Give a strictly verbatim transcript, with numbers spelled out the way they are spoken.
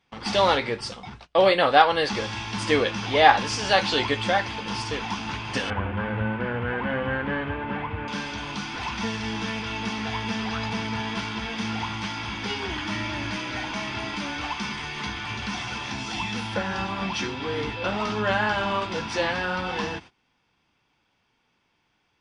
Still not a good song. Oh wait, no, that one is good. Let's do it. Yeah, this is actually a good track for this too. You found your way around the town.